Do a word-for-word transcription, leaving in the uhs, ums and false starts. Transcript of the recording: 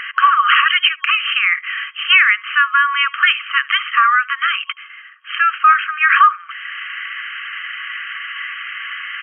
Oh, how did you get here? Here in so lonely a place at this hour of the night, so far from your home.